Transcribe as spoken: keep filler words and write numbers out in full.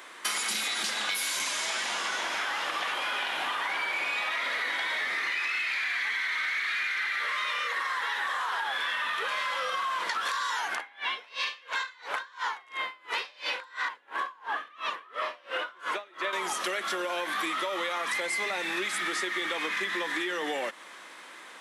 Director of the Galway Arts Festival and recent recipient of a People of the Year award.